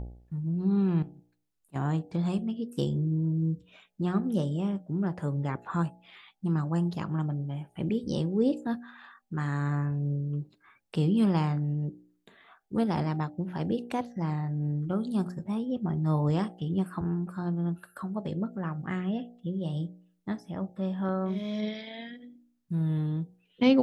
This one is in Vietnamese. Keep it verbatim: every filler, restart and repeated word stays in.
Ừm, Trời, tôi thấy mấy cái chuyện nhóm vậy á, cũng là thường gặp thôi. Nhưng mà quan trọng là mình phải phải biết giải quyết đó. Mà kiểu như là với lại là bà cũng phải biết cách là đối nhân xử thế với mọi người á, kiểu như không không, không có bị mất lòng ai á, kiểu vậy nó sẽ ok hơn. À, Ừ. thấy